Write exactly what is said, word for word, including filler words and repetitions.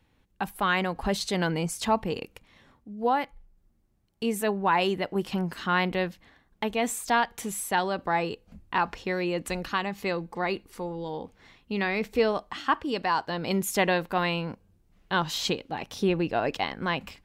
a final question on this topic, what is a way that we can kind of, I guess, start to celebrate our periods and kind of feel grateful or, you know, feel happy about them instead of going, oh shit, like here we go again. Like,